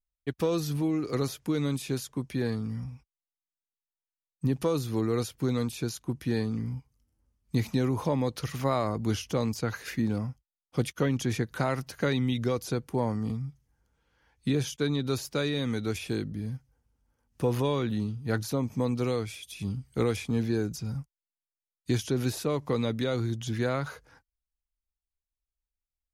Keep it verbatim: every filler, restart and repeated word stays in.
Nie pozwól rozpłynąć się skupieniu. Nie pozwól rozpłynąć się skupieniu. Niech nieruchomo trwa błyszcząca chwila, choć kończy się kartka i migoce płomień. Jeszcze nie dostajemy do siebie. Powoli, jak ząb mądrości, rośnie wiedza. Jeszcze wysoko na białych drzwiach